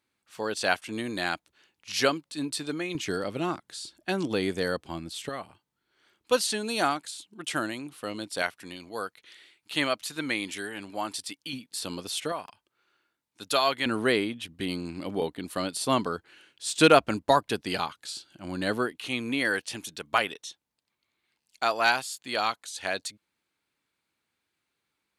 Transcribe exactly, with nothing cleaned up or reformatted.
for its afternoon nap, jumped into the manger of an ox, and lay there upon the straw. But soon the ox, returning from its afternoon work, came up to the manger and wanted to eat some of the straw. The dog, in a rage, being awoken from its slumber, stood up and barked at the ox, and whenever it came near, attempted to bite it. At last the ox had to